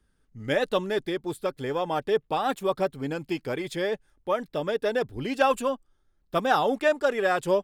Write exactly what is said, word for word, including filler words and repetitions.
મેં તમને તે પુસ્તક લેવા માટે પાંચ વખત વિનંતી કરી છે પણ તમે તેને ભૂલી જાઓ છો. તમે આવું કેમ કરી રહ્યા છો?